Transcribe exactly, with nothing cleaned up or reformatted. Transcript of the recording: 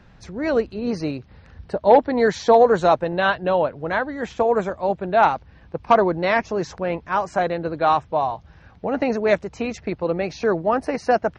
It's really easy to open your shoulders up and not know it. Whenever your shoulders are opened up, the putter would naturally swing outside into the golf ball. One of the things that we have to teach people to make sure once they set the